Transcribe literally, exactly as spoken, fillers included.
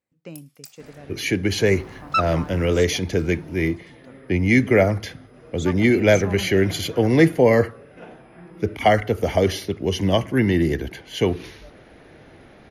Should we say, um, in relation to the, the, the new grant or the new letter of assurance is only for the part of the house that was not remediated. So